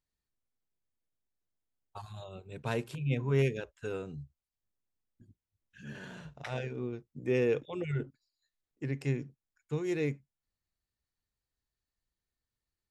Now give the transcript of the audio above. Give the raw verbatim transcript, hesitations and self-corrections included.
아, 네, 바이킹의 후예 같은. 아유, 네, 오늘 이렇게 독일의